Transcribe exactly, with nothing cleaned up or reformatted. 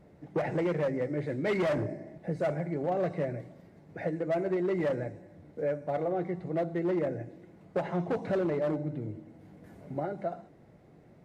wax laga raadiyaa meeshan ma yaalo xisaab xidhkii waa la keenay xildhibaanaday la yaalaan baarlamaankii tobnaad bay la yaalaan waxaan ku talinay anigu gudoomiye maanta